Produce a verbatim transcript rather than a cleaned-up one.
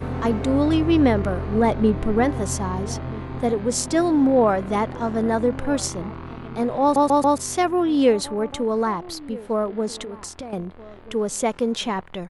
I duly remember, let me parenthesize, that it was still more that of another person, and all, all, all several years were to elapse before it was to extend to a second chapter.